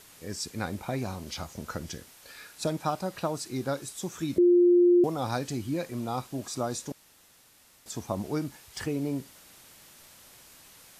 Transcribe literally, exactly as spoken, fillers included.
es in ein paar Jahren schaffen könnte. Sein Vater Klaus Eder ist zufrieden. Er erhalte hier im Nachwuchsleistung zu V A M Ulm Training